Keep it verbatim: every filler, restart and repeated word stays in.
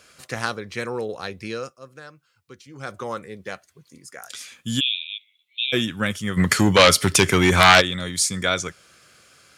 to have a general idea of them, but you have gone in depth with these guys. Yeah, my ranking of Makuba is particularly high. You know, you've seen guys like